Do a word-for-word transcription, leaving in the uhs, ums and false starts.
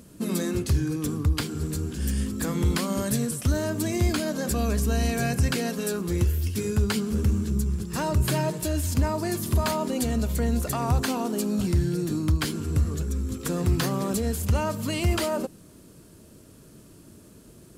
Come on, it's lovely weather for a sleigh ride together with you. Outside the snow is falling and the friends are calling you. Come on, it's lovely weather.